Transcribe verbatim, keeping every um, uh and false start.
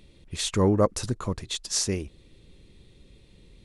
He strolled up to the cottage to see.